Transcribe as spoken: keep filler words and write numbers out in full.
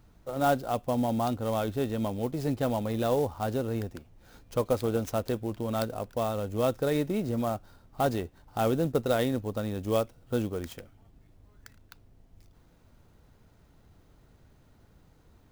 અનાજ આપવામાં માંગ કરવામાં આવી છે, જેમાં મોટી સંખ્યામાં મહિલાઓ હાજર રહી હતી. ચોક્કસ વજન સાથે પૂરતું અનાજ આપવા રજૂઆત કરાઈ હતી, જેમાં આજે આવેદનપત્ર આવીને પોતાની રજૂઆત રજૂ કરી છે.